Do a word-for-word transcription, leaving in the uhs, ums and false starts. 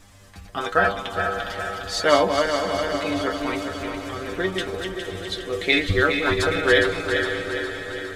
on the ground. So, looking at our point on the grid, it's located here, points on the grid.